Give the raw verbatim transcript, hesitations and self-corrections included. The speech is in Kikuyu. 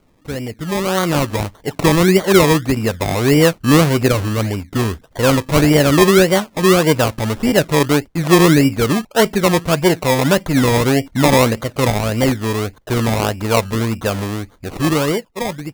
Nĩ tũmwena na nja ũkĩonania ũrĩa araingĩria bao ĩyo nĩahũthĩra hinya mũingĩ. Kũroneka rĩera nĩ rĩega rĩa gũthaka mũbira tondũ igũrũ nĩ itheru, o tiga mũtambũrũko wa matu merũ maroneka kũraya na igũrũ kwĩna rangi wa blue njamu. Mũbira ũyũ ũrambĩrĩria